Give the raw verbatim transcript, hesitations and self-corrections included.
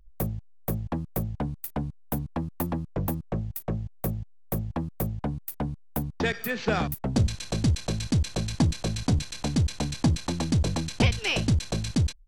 Check this out. Hit me.